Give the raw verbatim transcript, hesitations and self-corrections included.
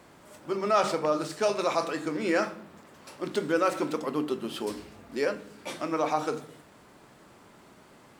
بالمناسبة السكالد راح أعطيكم إياه، أنتم بيناتكم تقعدون تدرسون، زين؟ أنا راح آخذ